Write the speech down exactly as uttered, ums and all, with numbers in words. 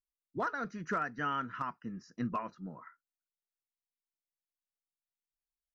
Why don't you try Johns Hopkins in Baltimore?